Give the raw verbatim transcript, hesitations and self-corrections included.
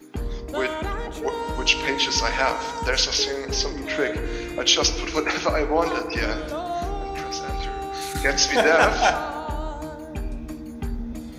with which pages I have. There's a simple trick. I just put whatever I want at the end and press enter. Gets me dev.